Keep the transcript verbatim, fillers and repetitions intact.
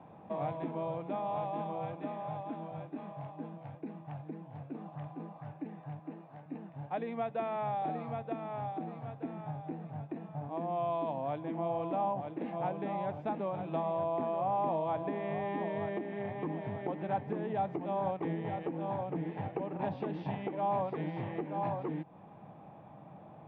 Ali Maula, Ali Mada, Ali Mada, oh Ali Maula, Ali Asadullah, Ali Qudrat Yazdani, Qurrash Shirani.